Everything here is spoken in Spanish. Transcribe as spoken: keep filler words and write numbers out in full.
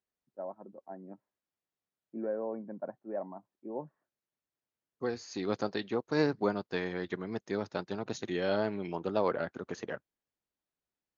trabajar dos años y luego intentar estudiar más. ¿Y vos? Pues sí, bastante. Yo, pues, bueno, te, yo me he metido bastante en lo que sería en mi mundo laboral, creo que sería.